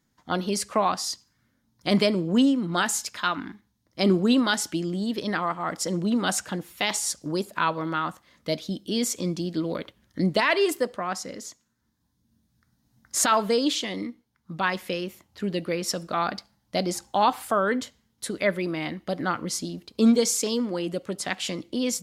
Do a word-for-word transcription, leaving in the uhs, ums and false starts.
on his cross. And then we must come and we must believe in our hearts and we must confess with our mouth that he is indeed Lord. And that is the process. Salvation by faith through the grace of God that is offered to every man, but not received. In the same way, the protection is